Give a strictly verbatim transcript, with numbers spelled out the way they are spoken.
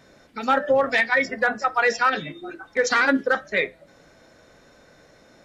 कमर तोड़ महंगाई से जनता परेशान है, किसान त्रस्त है।